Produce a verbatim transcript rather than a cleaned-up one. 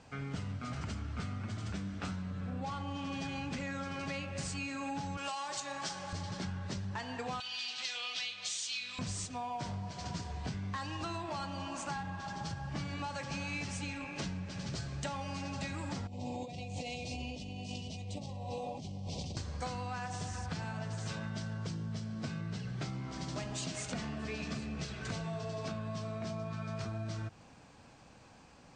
One pill makes you larger, and one pill makes you small, and the ones that mother gives you don't do anything at all. Go ask Alice when she's ten feet tall.